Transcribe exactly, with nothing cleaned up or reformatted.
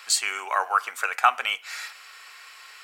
who are working for the company.